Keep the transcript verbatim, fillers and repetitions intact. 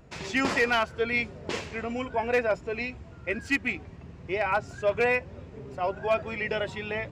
शिवसेना आसतली, तृणमूल काँग्रेस आसतली, N C P हे आज सगळे साऊथ गोवाकूय लिडर आशिल्ले